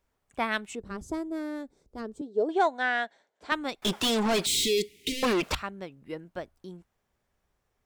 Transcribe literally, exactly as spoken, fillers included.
带他们去爬山啊，带他们去游泳啊，他们一定会吃多于他们原本应